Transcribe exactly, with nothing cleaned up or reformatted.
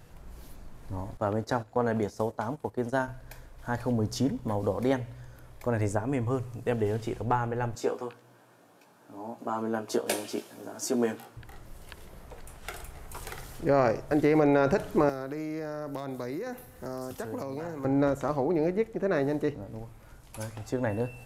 Đó, vào bên trong con này biển sáu tám của Kiên Giang hai không một chín, màu đỏ đen. Con này thì giá mềm hơn, em để cho chị là ba mươi lăm triệu thôi. Đó, ba mươi lăm triệu anh chị, giá siêu mềm. Rồi, anh chị mình thích mà đi bền bỉ á, uh, chất lượng á, mình sở hữu những cái chiếc như thế này nha anh chị. Đúng rồi. Đấy, chiếc này nữa.